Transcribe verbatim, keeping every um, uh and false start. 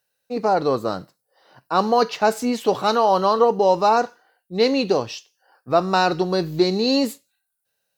می‌پردازند. اما کسی سخن آنان را باور نمی داشت و مردم ونیز